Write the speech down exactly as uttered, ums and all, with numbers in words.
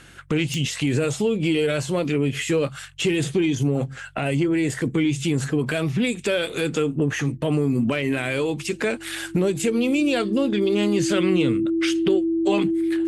политические заслуги или рассматривать все через призму а, еврейско-палестинского конфликта. Это, в общем, по-моему, больная оптика. Но, тем не менее, одно для меня несомненно, что